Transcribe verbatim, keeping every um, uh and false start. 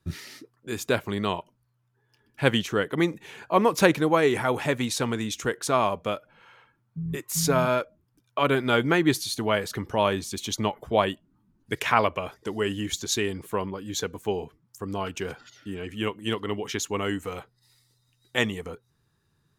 It's definitely not. Heavy trick. I mean, I'm not taking away how heavy some of these tricks are, but it's, uh, I don't know, maybe it's just the way it's comprised. It's just not quite the caliber that we're used to seeing from, like you said before, from Nyjah. You know, you're not, you're not going to watch this one over any of it.